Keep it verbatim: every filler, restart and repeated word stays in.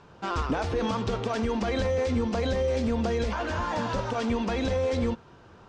Nasema mtoto wa nyumba ile, nyumba ile, nyumba ile. Mtoto wa nyumba ile, nyumba